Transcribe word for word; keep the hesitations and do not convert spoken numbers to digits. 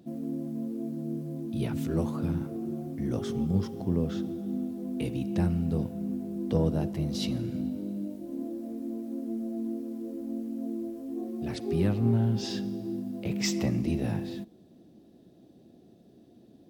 y afloja los músculos evitando toda tensión. Las piernas extendidas,